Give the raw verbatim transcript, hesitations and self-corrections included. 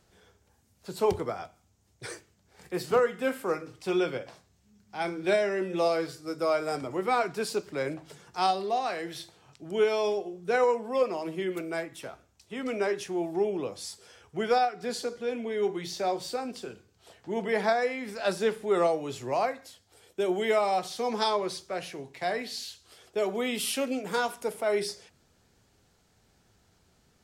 to talk about. It's very different to live it. And therein lies the dilemma. Without discipline, our lives will, they will run on human nature. Human nature will rule us. Without discipline, we will be self-centered. We'll behave as if we're always right, that we are somehow a special case, that we shouldn't have to face